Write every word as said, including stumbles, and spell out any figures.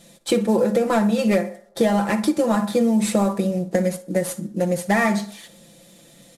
Tipo, eu tenho uma amiga que ela. Aqui tem um, aqui num shopping da minha, da, da minha cidade.